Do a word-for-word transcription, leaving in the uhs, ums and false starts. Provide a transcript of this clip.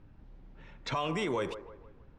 场地我也。